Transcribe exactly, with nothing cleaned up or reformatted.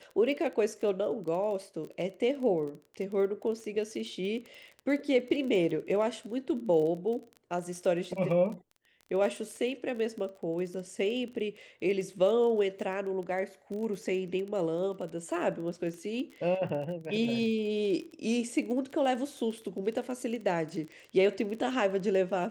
A única coisa que eu não gosto é terror. Terror não consigo assistir, porque, primeiro, eu acho muito bobo as histórias de terror. Aham. Eu acho sempre a mesma coisa, sempre eles vão entrar num lugar escuro sem nenhuma lâmpada, sabe? Umas coisas assim. Aham, é verdade. E, e segundo, que eu levo susto com muita facilidade. E aí eu tenho muita raiva de levar